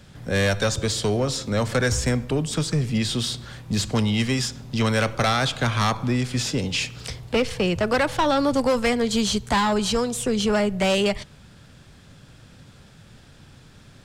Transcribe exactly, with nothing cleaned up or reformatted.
É, até as pessoas, né, oferecendo todos os seus serviços disponíveis de maneira prática, rápida e eficiente. Perfeito. Agora, falando do governo digital, de onde surgiu a ideia?